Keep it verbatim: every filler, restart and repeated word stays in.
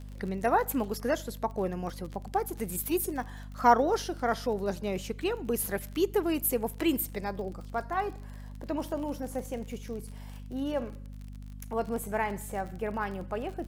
рекомендовать. Могу сказать, что спокойно можете его покупать. Это действительно хороший, хорошо увлажняющий крем, быстро впитывается, его в принципе надолго хватает, потому что нужно совсем чуть-чуть. И вот мы собираемся в Германию поехать